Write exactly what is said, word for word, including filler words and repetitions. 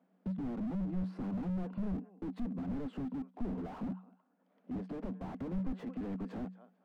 यो सामान राख्नु उचित भनेर सोच्नु को होला? यसलाई त बाटोले पो छेकिरहेको छ।